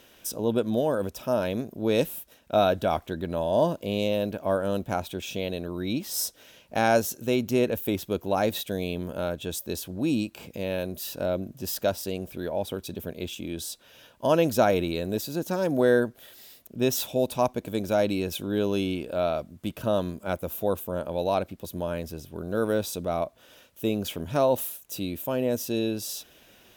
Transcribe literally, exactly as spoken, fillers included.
It's a little bit more of a time with uh, Doctor Ganal and our own Pastor Shannon Reese, as they did a Facebook live stream uh, just this week and um, discussing through all sorts of different issues on anxiety. And this is a time where this whole topic of anxiety has really uh, become at the forefront of a lot of people's minds, as we're nervous about things from health to finances.